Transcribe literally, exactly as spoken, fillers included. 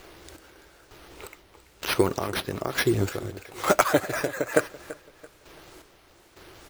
Het is gewoon angst in actie in feite.